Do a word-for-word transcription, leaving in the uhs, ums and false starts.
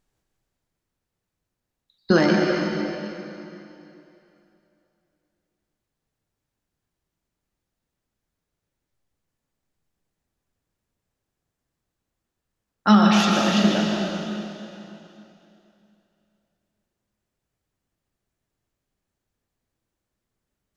对，嗯，是的，是的，